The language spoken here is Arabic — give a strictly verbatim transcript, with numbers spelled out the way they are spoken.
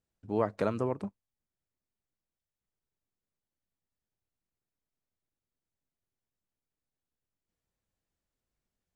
اسبوع الكلام ده برضه.